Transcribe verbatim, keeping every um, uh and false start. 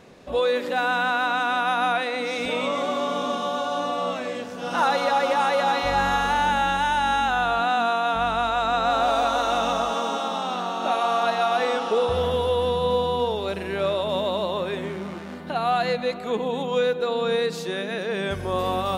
Boy chai ay ay ay ay ay ay boy ay beku do shema